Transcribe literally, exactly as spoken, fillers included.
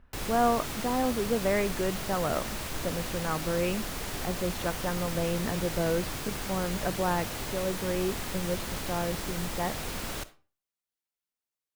"Well, Giles is a very good fellow," said Mister Nalbury, as they struck down the lane under boughs which formed a black filigree in which the stars seemed set.